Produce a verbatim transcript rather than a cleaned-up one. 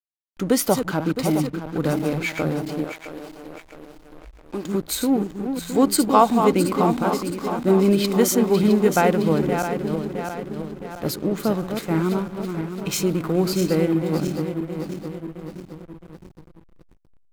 Du bist doch Kapitän, oder wer steuert hier? Und wozu? Wozu brauchen wir den Kompass, wenn wir nicht wissen, wohin wir beide wollen? Das Ufer rückt ferner, ich sehe die großen Wellen rollen.